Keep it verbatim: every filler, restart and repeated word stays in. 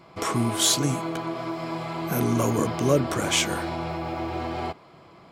improve sleep and lower blood pressure.